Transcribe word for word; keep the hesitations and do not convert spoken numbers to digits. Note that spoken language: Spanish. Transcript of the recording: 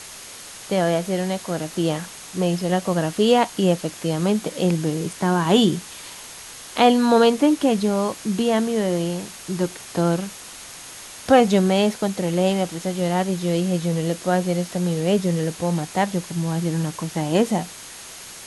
Te voy a hacer una ecografía. Me hizo la ecografía y efectivamente el bebé estaba ahí. El momento en que yo vi a mi bebé, doctor, pues yo me descontrolé y me puse a llorar y yo dije, yo no le puedo hacer esto a mi bebé, yo no lo puedo matar, yo cómo voy a hacer una cosa de esa.